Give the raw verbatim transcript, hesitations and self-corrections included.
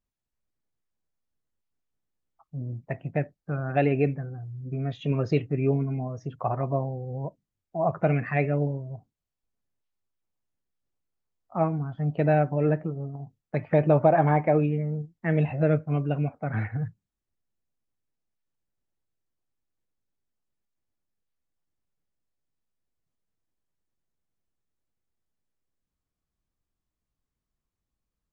التكييفات غالية جدا، بيمشي مواسير فريون ومواسير كهرباء و... وأكتر من حاجة و... اه ما عشان كده بقول لك التكييفات لو فارقة معاك أوي يعني اعمل حسابك في مبلغ محترم.